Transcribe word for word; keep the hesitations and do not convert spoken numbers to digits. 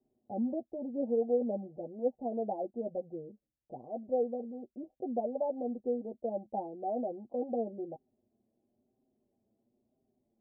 ಅಮೃತಸರ್ಗೆ ಹೋಗೋ ನಮ್ಮ ಗಮ್ಯಸ್ಥಾನದ ಆಯ್ಕೆಯ ಬಗ್ಗೆ ಕ್ಯಾಬ್ ಡ್ರೈವರ್ಗೆ ಇಷ್ಟು ಬಲವಾದ ನಂಬಿಕೆ ಇರುತ್ತೆ ಅಂತ ನಾನು ಅಂದ್ಕೊಂಡೇ ಇರಲಿಲ್ಲ.